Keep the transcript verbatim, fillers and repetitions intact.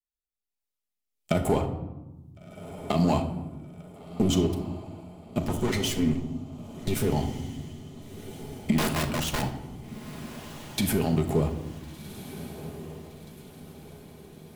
À quoi? À moi. Aux autres. À pourquoi je suis différent. Il sera doucement. Différent de quoi?